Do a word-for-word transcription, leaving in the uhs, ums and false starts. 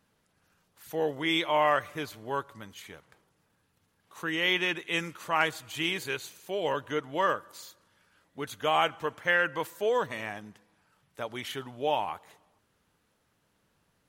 For we are his workmanship, created in Christ Jesus for good works, which God prepared beforehand that we should walk